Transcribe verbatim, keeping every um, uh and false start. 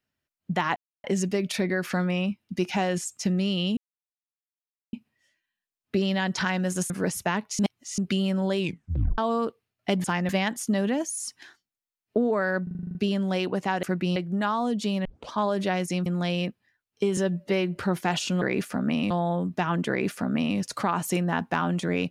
that is a big trigger for me, because to me, being on time is a sign of respect. Being late without a sign of advance notice, or being late without for being acknowledging and apologizing being late is a big professional for me, boundary for me. It's crossing that boundary.